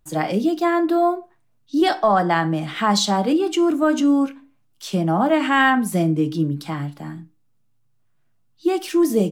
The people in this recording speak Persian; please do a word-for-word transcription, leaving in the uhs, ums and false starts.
مزرعه گندم یه عالم حشره جور و جور کنار هم زندگی می کردن. یک روز